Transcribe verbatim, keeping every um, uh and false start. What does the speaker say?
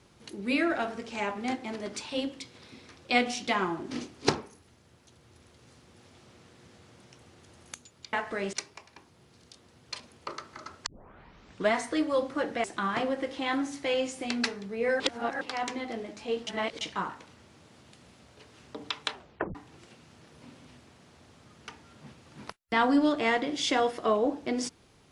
rear of the cabinet and the taped edge down. That brace. Lastly, we'll put back eye with the cams facing the rear of our cabinet and the taped edge up. Now we will add shelf O and